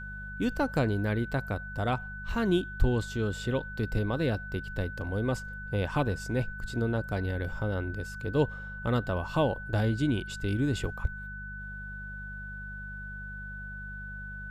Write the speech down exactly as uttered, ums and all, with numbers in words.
豊かになりたかったら歯に投資をしろというテーマでやっていきたいと思います。えー、歯ですね。口の中にある歯なんですけど、あなたは歯を大事にしているでしょうか？